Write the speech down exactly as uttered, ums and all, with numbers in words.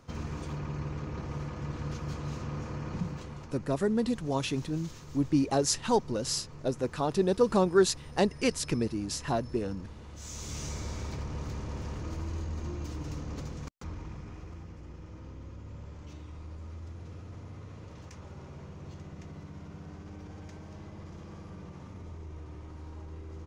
The government at Washington would be as helpless as the Continental Congress and its committees had been.